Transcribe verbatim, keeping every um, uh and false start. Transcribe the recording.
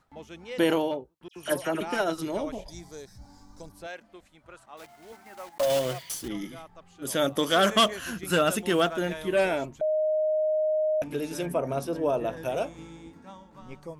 Może nie Pero alcanzas, ¿no? Concertów, imprez, ale głównie dał oh, sí. Se me antojaron. Se me hace que voy a tener que ir a... ¿Qué les dicen? Farmacias Guadalajara.